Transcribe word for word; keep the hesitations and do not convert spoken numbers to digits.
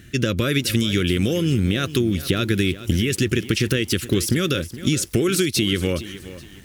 и добавить в нее лимон, мяту, ягоды. Если предпочитаете вкус меда, используйте его.